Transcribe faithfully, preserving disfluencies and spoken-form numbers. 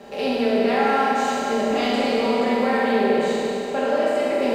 in your garage, in the pantry, in the laundry, wherever you wish. But at least everything